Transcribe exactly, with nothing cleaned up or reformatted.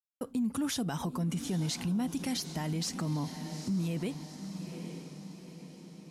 incluso bajo condiciones climáticas tales como nieve,